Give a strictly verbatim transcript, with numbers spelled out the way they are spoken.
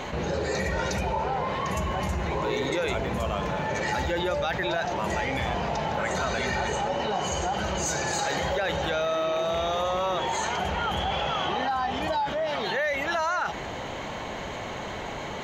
ஐயோ ஐயோ ஐயோ பேட்டில் லைனு கரெக்டாக லைன் ஐயா ஐயா